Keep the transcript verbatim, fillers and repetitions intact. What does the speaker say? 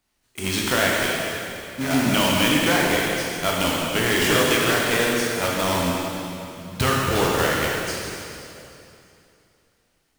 He's a crackhead. Mm. I've known many crackheads. I've known very filthy crackheads. I've known dirt poor crackheads.